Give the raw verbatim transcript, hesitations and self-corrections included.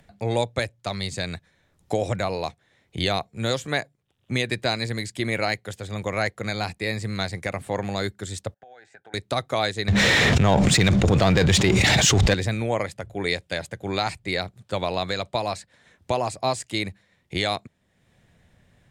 lopettamisen kohdalla. Ja no jos me mietitään esimerkiksi Kimi Räikköstä silloin, kun Räikkönen lähti ensimmäisen kerran Formula ykkösistä pois ja tuli takaisin. No siinä puhutaan tietysti suhteellisen nuoresta kuljettajasta, kun lähti ja tavallaan vielä palasi, palasi askiin. Ja